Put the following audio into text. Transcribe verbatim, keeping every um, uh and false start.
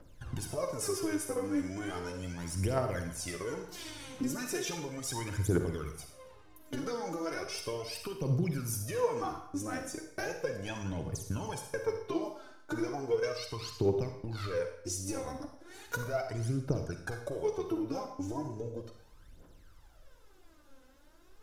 Бесплатно со своей стороны мы анонимность гарантируем. И знаете, о чем бы мы сегодня хотели поговорить? Когда вам говорят, что что-то будет сделано, знаете, это не новость. Новость – это то, когда вам говорят, что что-то уже сделано. Когда результаты какого-то труда вам могут